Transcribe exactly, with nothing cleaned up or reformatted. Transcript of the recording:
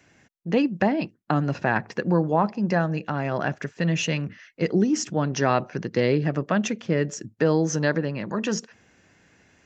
They bank on the fact that we're walking down the aisle after finishing at least one job for the day, have a bunch of kids, bills, and everything, and we're just